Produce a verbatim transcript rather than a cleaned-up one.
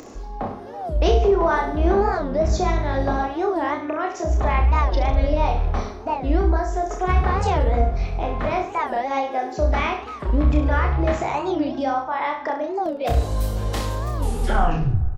If you are new on this channel or you have not subscribed our channel yet, then you must subscribe our channel and press the bell icon so that you do not miss any video of our upcoming videos.